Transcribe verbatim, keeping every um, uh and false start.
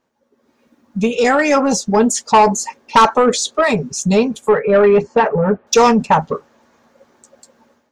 The area was once called Capper Springs, named for area settler John Capper.